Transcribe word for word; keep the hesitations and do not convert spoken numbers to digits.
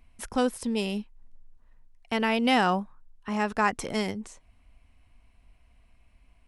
It's close to me, and I know I have got to end.